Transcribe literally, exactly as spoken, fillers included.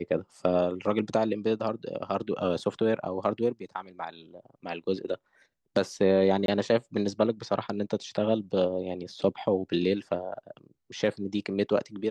كده. فالراجل بتاع الامبيدد هارد هارد سوفت وير او هاردوير بيتعامل مع مع الجزء ده. بس يعني انا شايف بالنسبه لك بصراحه ان انت تشتغل ب يعني الصبح وبالليل، فمش شايف ان دي كميه وقت كبيره